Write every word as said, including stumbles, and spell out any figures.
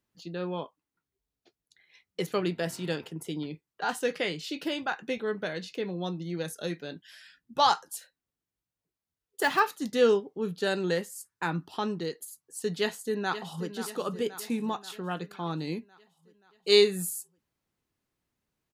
do you know what? It's probably best you don't continue. That's okay. She came back bigger and better. She came and won the U S Open. But to have to deal with journalists and pundits suggesting that, oh, it just got a bit too much for Raducanu is